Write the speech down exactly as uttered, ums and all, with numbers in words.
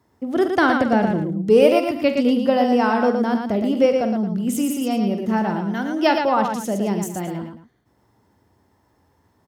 ನಿವೃತ್ತ ಆಟಗಾರರು ಬೇರೆ ಕ್ರಿಕೆಟ್ ಲೀಗ್ಗಳಲ್ಲಿ ಆಡೋದನ್ನ ತಡಿಬೇಕನ್ನೋ ಬಿಸಿಸಿಐ ನಿರ್ಧಾರ ನಂಗ್ಯಾಕೋ ಅಷ್ಟು ಸರಿ ಅನ್ಸ್ತಾ ಇಲ್ಲ.